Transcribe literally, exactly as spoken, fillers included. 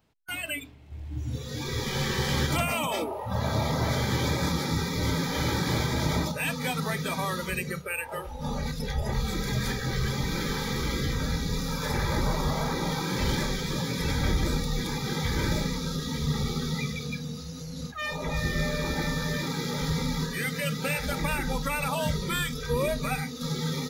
Ready. Go! That's got to break the heart of any competitor. You can bet the pack will try to hold Bigfoot back.